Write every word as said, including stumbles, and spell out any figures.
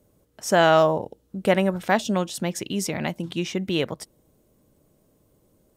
So getting a professional just makes it easier, and I think you should be able to.